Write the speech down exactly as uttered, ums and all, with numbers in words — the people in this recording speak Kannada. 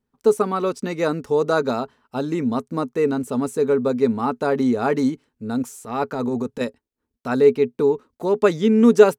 ಆಪ್ತಸಮಾಲೋಚ್ನೆಗೆ ಅಂತ್ ಹೋದಾಗ ಅಲ್ಲಿ ಮತ್ಮತ್ತೆ ನನ್ ಸಮಸ್ಯೆಗಳ್ ಬಗ್ಗೆ ಮಾತಾಡಿ ಆಡಿ ನಂಗ್ ಸಾಕಾಗೋಗತ್ತೆ. ತಲೆ ಕೆಟ್ಟು ಕೋಪ ಇನ್ನೂ ಜಾಸ್ತಿ